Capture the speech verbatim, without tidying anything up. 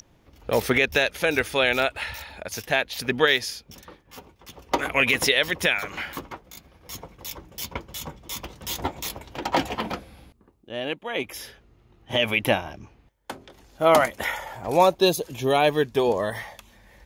Don't forget that fender flare nut. That's attached to the brace. That one gets you every time. And it breaks every time. All right, I want this driver door